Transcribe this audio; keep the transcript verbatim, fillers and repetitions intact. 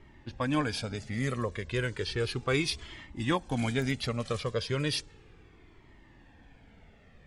españoles a decidir lo que quieren que sea su país, y yo, como ya he dicho en otras ocasiones,